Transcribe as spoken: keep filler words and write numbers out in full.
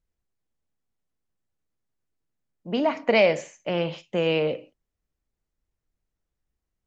Vi las tres. Este,